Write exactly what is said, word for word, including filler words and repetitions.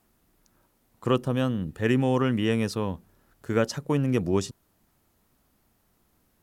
그렇다면 베리모어를 미행해서 그가 찾고 있는 게 무엇이